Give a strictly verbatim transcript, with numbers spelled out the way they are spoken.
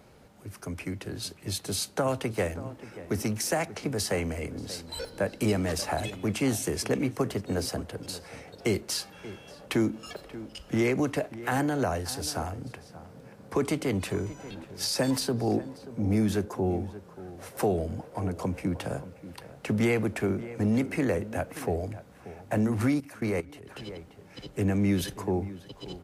with computers is to start again with exactly the same aims that E M S had, which is this. Let me put it in a sentence. It's to be able to analyze a sound, put it into sensible musical form on a computer, to be able to manipulate that form and recreate it in a musical